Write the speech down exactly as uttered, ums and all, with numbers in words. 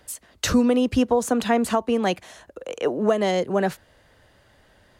too many people sometimes helping. Like when a when a